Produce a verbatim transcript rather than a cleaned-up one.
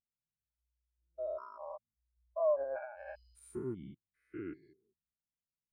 Three, two,